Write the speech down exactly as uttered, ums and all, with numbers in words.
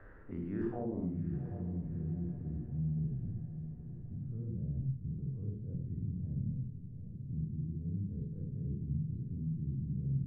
A youthful